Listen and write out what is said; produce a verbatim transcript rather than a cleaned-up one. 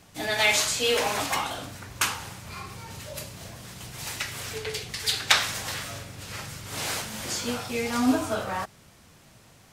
And then there's two on the bottom. Two cured on the foot wrap.